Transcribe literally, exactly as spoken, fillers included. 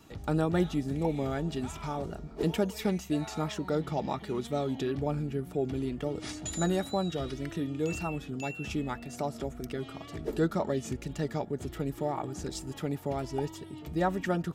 and they were made using normal engines to power them. In twenty twenty, the international go-kart market was valued at one hundred four million dollars. Many F one drivers, including Lewis Hamilton and Michael Schumacher, started off with go-karting. Go-kart races can take upwards of twenty-four hours, such as the twenty-four hours of Italy. The average rental